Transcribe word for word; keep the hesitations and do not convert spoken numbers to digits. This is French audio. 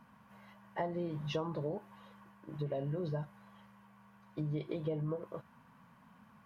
Alejandro de la Llosa y est également.